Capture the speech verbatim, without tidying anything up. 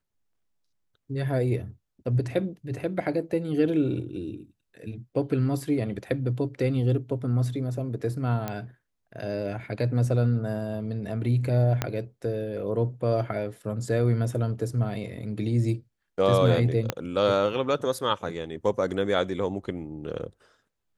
دي حقيقة. طب بتحب بتحب حاجات تاني غير ال... ال- البوب المصري؟ يعني بتحب بوب تاني غير البوب المصري؟ مثلا بتسمع آه، حاجات مثلا آه، من أمريكا، حاجات آه، أوروبا، ح- فرنساوي مثلا، بتسمع إيه؟ إنجليزي؟ اه بتسمع إيه يعني تاني؟ ال- اغلب الوقت بسمع حاجه يعني بوب اجنبي عادي اللي هو ممكن